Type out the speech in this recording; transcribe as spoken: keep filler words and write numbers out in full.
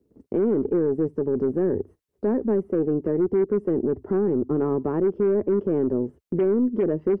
and irresistible desserts. Start by saving thirty-three percent with Prime on all body care and candles. Then get a